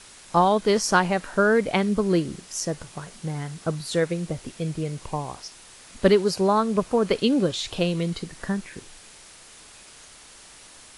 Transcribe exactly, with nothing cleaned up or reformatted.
"All this I have heard and believe," said the white man, observing that the Indian paused. "But it was long before the English came into the country."